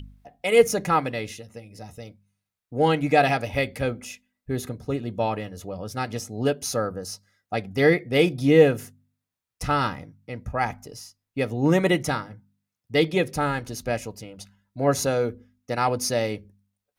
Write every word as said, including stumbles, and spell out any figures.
And it's a combination of things, I think. One, you got to have a head coach who is completely bought in as well. It's not just lip service. Like they they give time in practice. You have limited time. They give time to special teams more so than I would say